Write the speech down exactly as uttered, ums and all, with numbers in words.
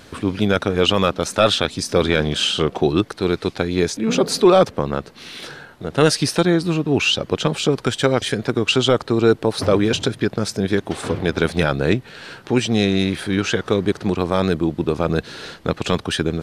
Lublina kojarzona ta starsza historia niż Kól, który tutaj jest już od stu lat ponad. Natomiast historia jest dużo dłuższa, począwszy od kościoła Świętego Krzyża, który powstał jeszcze w piętnastym wieku w formie drewnianej. Później już jako obiekt murowany był budowany na początku siedemnastego